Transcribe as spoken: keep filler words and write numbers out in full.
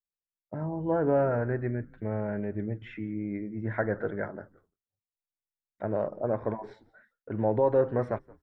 اه والله بقى، ندمت ما ندمتش، دي, دي حاجة ترجع لها. انا انا خلاص، الموضوع ده اتمسح